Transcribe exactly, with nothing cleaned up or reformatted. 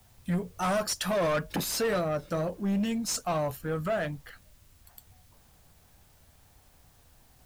You asked her to share the winnings of your bank.